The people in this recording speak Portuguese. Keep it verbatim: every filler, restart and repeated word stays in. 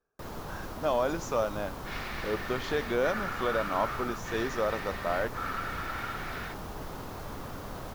Não, olha só, né? Eu tô chegando em Florianópolis, seis horas da tarde.